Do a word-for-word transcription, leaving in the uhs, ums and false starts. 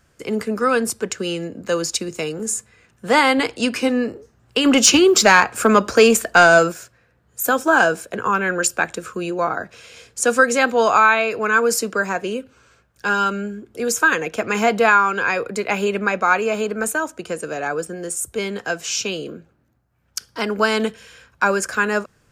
incongruence between those two things, then you can aim to change that from a place of self-love and honor and respect of who you are. So for example, I, when I was super heavy, um, it was fine. I kept my head down. I did, I hated my body. I hated myself because of it. I was in this spin of shame. And when I was kind of